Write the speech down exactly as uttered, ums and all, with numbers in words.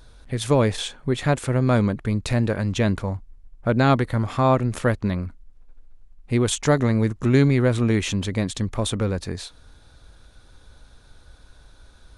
His voice, which had for a moment been tender and gentle, had now become hard and threatening. He was struggling with gloomy resolutions against impossibilities.